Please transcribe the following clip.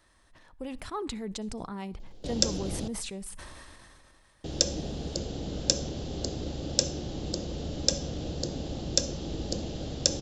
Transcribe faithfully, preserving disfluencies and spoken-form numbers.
What had come to her gentle-eyed, gentle-voiced mistress